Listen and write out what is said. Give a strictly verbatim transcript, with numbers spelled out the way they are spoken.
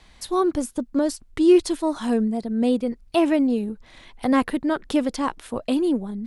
Swamp is the most beautiful home that a maiden ever knew, and I could not give it up for anyone.